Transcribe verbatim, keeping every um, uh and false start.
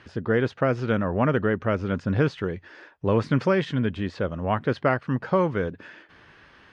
He's the greatest president, or one of the great presidents in history. Lowest inflation in the G seven, walked us back from COVID.